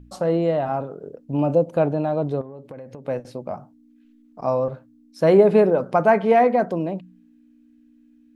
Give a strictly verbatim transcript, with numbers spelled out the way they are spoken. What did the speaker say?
सही है यार, मदद कर देना अगर जरूरत पड़े तो पैसों का। और सही है फिर, पता किया है क्या तुमने?